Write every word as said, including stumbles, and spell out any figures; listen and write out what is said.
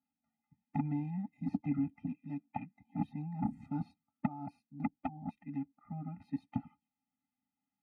The mayor is directly elected using a first-past-the-post electoral system.